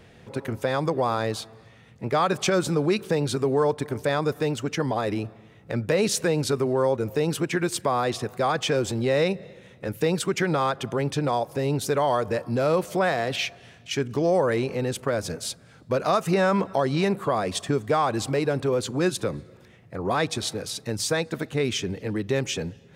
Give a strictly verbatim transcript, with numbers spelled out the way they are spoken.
to confound the wise. And God hath chosen the weak things of the world to confound the things which are mighty, and base things of the world and things which are despised hath God chosen, yea, and things which are not, to bring to naught things that are, that no flesh should glory in his presence. But of him are ye in Christ, who of God is made unto us wisdom and righteousness and sanctification and redemption,